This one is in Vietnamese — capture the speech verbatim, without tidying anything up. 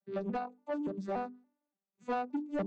lãnh đạo các nhận ra và kinh nghiệm